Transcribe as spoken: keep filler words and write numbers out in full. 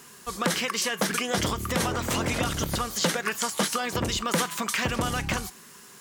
Man kennt dich als Beginner, trotz der motherfucking achtundzwanzig Battles hast du's langsam nicht mehr satt, von keinem anerkannt.